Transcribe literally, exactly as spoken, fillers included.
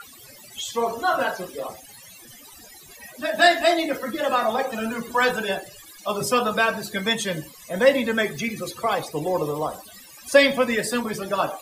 struggle. No, that's of God. They, they, they need to forget about electing a new president of the Southern Baptist Convention, and they need to make Jesus Christ the Lord of their life. Same for the Assemblies of God.